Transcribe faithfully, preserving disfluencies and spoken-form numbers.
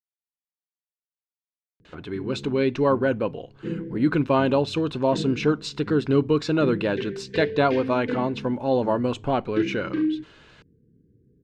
To be whisked away to our Redbubble, where you can find all sorts of awesome shirts, stickers, notebooks, and other gadgets decked out with icons from all of our most popular shows.